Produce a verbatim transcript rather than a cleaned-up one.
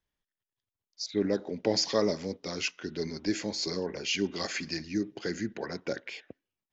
Cela compensera l'avantage que donne aux défenseurs la géographie des lieux prévus pour l'attaque.